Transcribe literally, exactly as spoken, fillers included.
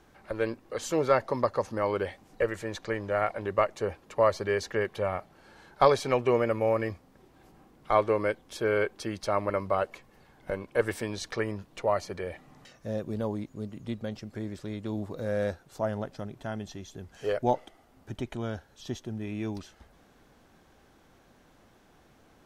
And then as soon as I come back off my holiday, everything's cleaned out and they're back to twice a day scraped out. Alison will do them in the morning. I'll do them at uh, tea time when I'm back, and everything's cleaned twice a day. Uh, we know we, we did mention previously you do uh, flying electronic timing system. Yeah. What particular system do you use?